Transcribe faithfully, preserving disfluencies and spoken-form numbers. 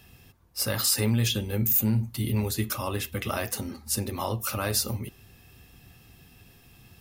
Sechs himmlische Nymphen, die ihn musikalisch begleiten, sind im Halbkreis um ihn.